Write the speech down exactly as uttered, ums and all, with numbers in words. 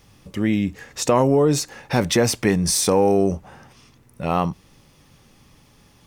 three Star Wars have just been so um,